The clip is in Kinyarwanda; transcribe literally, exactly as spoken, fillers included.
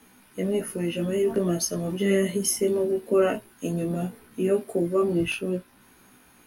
yamwifurije amahirwe masa mubyo yahisemo gukora nyuma yo kuva mwishuri